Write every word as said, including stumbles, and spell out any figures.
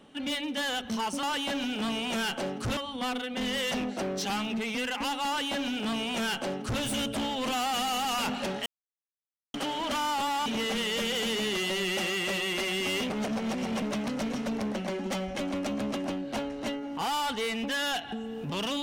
Mende kazayının kıllar men Canköyür ağayının közü tura tura al endi burul